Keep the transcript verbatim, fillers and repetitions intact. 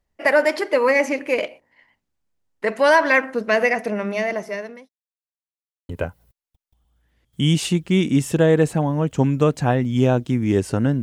Pero de hecho te voy a decir que te puedo hablar pues más de gastronomía de la Ciudad de México. 이 시기 이스라엘의 상황을 좀 더 잘 이해하기 위해서는